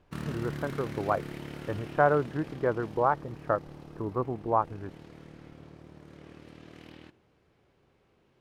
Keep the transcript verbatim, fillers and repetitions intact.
into the center of the light. Then his shadows drew together, black and sharp, to a little blot of his